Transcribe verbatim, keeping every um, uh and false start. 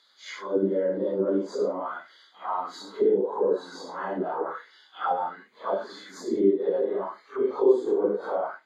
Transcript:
over there, and then running some um, some cable cords and some line network. Um, as you can see, uh, you know, pretty close to what uh,